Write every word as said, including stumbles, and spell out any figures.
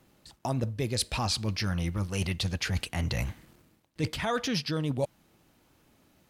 on the biggest possible journey related to the trick ending. The character's journey will